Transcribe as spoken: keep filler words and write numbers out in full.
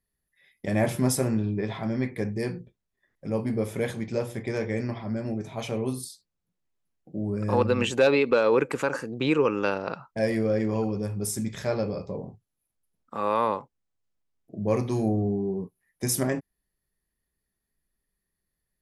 يعني عارف مثلا ال- الحمام الكذاب، اللي هو بيبقى فراخ بيتلف كده كأنه حمام وبيتحشى رز. هو ده، مش ده بيبقى ورك فرخة كبير ولا؟ وايوه ايوه هو ده، بس بيتخلى بقى طبعا. اه. وبرضو تسمع